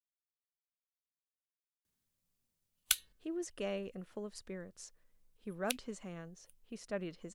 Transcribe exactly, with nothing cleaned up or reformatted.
He was gay and full of spirits. He rubbed his hands, he studied his